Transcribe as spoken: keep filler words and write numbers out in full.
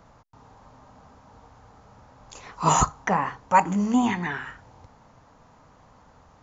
okko подмена